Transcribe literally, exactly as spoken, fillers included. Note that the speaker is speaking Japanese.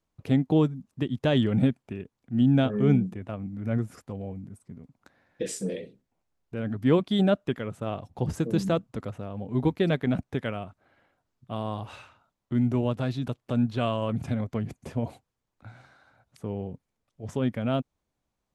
健康でいたいよねってみんなうんっうん。て多分うなずくと思うんですけど。ですね。で、なんか病気になってからさ、骨折したうん。とかさ、もう動けなくなってから、ああ、運動は大事だったんじゃーみたいなことを言っても、そう、遅いかな